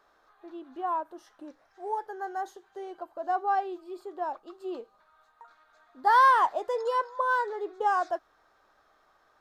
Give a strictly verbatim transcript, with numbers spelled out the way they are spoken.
Ребятушки, вот она наша тыковка. Давай, иди сюда, иди. Да, это не обман, ребята.